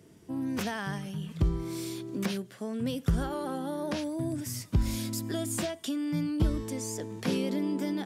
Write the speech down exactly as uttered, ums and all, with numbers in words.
Moonlight, and you pulled me close. Split second and you disappeared, and then